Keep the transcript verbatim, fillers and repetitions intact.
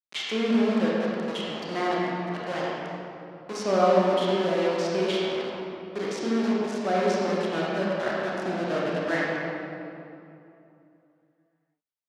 Steer motor function man away. The soil will shoot radio station, but it seems that the slightest motion on the part will send it over the brain.